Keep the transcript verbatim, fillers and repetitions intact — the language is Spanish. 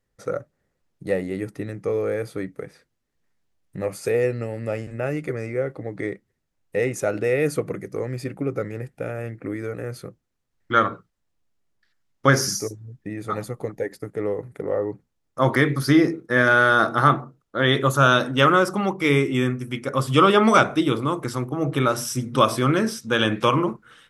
Y ahí ellos tienen todo eso y pues, no sé, no, no hay nadie que me diga como que, hey, sal de eso, porque todo mi círculo también está incluido en eso. Claro. Pues, Entonces, sí, son esos contextos que lo, que lo hago. ok, pues sí, eh, ajá. Eh, o sea, ya una vez como que identifica, o sea, yo lo llamo gatillos, ¿no? Que son como que las situaciones del entorno